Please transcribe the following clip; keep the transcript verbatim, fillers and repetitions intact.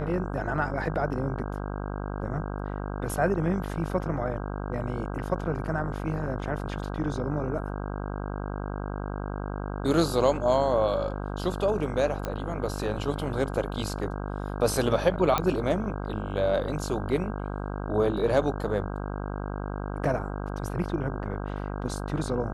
يعني انا بحب عادل امام جدا، تمام. بس عادل امام في فتره معينه، يعني الفتره اللي كان عامل فيها، مش عارف انت شفت طيور الظلام ولا لا. طيور الظلام اه شفته اول امبارح تقريبا، بس يعني شفته من غير تركيز كده. بس اللي بحبه لعادل امام الانس والجن والارهاب والكباب. جدع، كنت مستنيك تقول الارهاب والكباب. بص، طيور الظلام